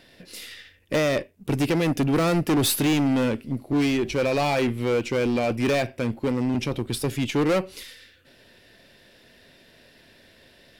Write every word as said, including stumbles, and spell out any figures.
È praticamente durante lo stream in cui, cioè la live, cioè la diretta in cui hanno annunciato questa feature,